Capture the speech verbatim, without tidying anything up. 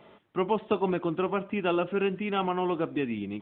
Proposto come contropartita alla Fiorentina Manolo Gabbiadini.